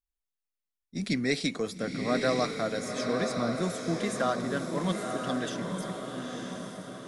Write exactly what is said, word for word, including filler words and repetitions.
იგი მეხიკოს და გვადალახარას შორის მანძილს ხუთი საათიდან ორმოცდ წუთამდე შემიძლია.